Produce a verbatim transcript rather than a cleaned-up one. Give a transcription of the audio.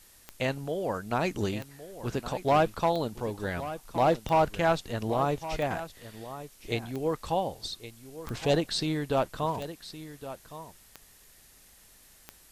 and more nightly and more with a nightly, live call-in program, live, call live podcast, program, and live, live chat, and live chat, and your calls. prophetic seer dot com.